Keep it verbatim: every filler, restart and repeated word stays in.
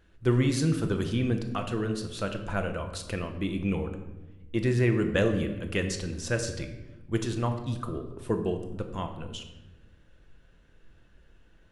The reason for the vehement utterance of such a paradox cannot be ignored. It is a rebellion against a necessity which is not equal for both the partners.